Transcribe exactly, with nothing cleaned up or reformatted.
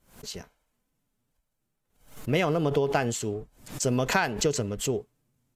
讲，没有那么多但书，怎么看就怎么做。